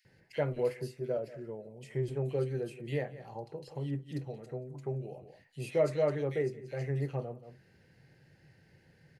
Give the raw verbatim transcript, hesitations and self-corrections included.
战国时期的这种群雄割据的局面，然后统统一一统的中中国，你需要知道这个背景，但是你可能